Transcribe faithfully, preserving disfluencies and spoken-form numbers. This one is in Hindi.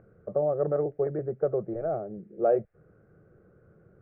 बताऊँ, अगर मेरे को कोई भी दिक्कत होती है ना, लाइक